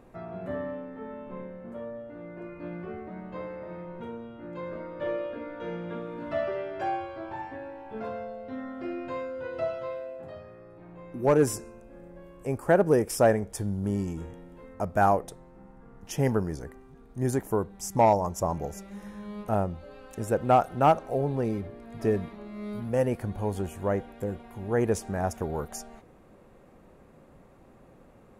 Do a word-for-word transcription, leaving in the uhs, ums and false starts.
What is incredibly exciting to me about chamber music, music for small ensembles, um, is that not, not only did many composers write their greatest masterworks